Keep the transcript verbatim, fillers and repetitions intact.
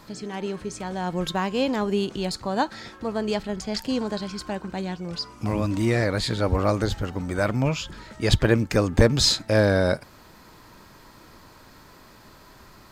Concessionari oficial de Volkswagen, Audi i Skoda. Molt bon dia, Francesc, i moltes gràcies per acompanyar-nos. Molt bon dia, gràcies a vosaltres per convidar-nos i esperem que el temps... Eh...